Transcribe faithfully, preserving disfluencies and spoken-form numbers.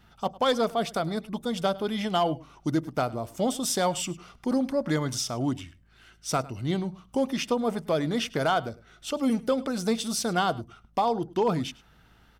após afastamento do candidato original, o deputado Afonso Celso, por um problema de saúde. Saturnino conquistou uma vitória inesperada sobre o então presidente do Senado, Paulo Torres,